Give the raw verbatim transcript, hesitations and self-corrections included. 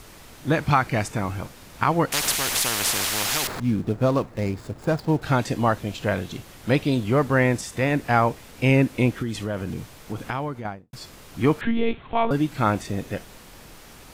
Let Podcast Town help. Our expert services will help you develop a successful content marketing strategy, making your brand stand out and increase revenue. With our guidance, you'll create quality content that